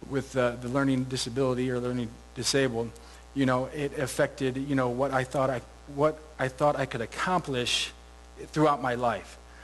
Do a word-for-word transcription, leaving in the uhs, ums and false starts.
with uh, the learning disability or learning disabled, you know, it affected, you know, what I thought I what I thought I could accomplish throughout my life.